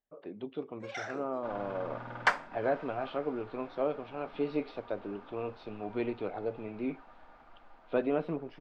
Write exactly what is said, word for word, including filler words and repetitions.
الدكتور كان بيشرح لنا حاجات ملهاش علاقه بالالكترونكس، كان بيشرح لنا فيزيكس بتاعت الالكترونكس، الموبيليتي والحاجات من دي. فدي مثلا ما كنتش